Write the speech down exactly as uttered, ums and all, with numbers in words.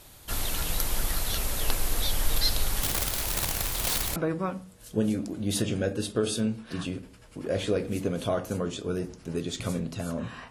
When you you said you met this person, did you actually like meet them and talk to them, or, just, or they, did they just come into town?